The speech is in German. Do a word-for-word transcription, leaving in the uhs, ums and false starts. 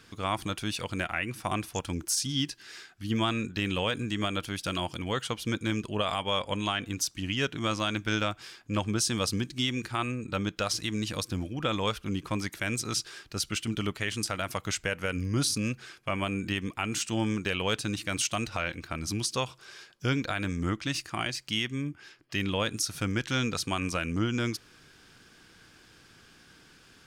Fotograf natürlich auch in der Eigenverantwortung zieht, wie man den Leuten, die man natürlich dann auch in Workshops mitnimmt oder aber online inspiriert über seine Bilder, noch ein bisschen was mitgeben kann, damit das eben nicht aus dem Ruder läuft und die Konsequenz ist, dass bestimmte Locations halt einfach gesperrt werden müssen, weil man dem Ansturm der Leute nicht ganz standhalten kann. Es muss doch irgendeine Möglichkeit geben, den Leuten zu vermitteln, dass man seinen Müll nirgends